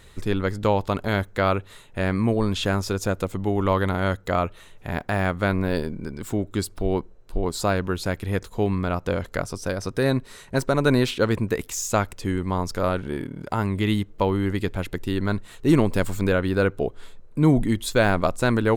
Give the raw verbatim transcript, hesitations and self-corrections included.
Tillväxtdatan ökar, eh, molntjänster et cetera för bolagen ökar, eh, även eh, fokus på på cybersäkerhet kommer att öka så att säga. Så att det är en, en spännande nisch. Jag vet inte exakt hur man ska angripa och ur vilket perspektiv, men det är ju någonting jag får fundera vidare på. Nog utsvävat. Sen vill jag